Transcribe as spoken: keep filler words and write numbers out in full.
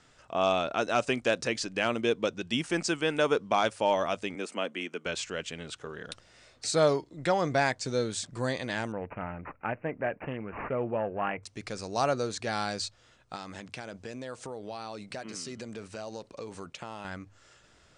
Uh, I, I think that takes it down a bit, but the defensive end of it, by far, I think this might be the best stretch in his career. So going back to those Grant and Admiral times, I think that team was so well-liked because a lot of those guys um, had kind of been there for a while. You got mm. to see them develop over time.